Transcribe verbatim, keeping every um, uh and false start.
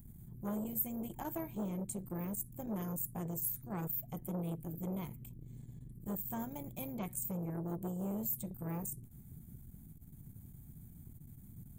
while using the other hand to grasp the mouse by the scruff at the nape of the neck. The thumb and index finger will be used to grasp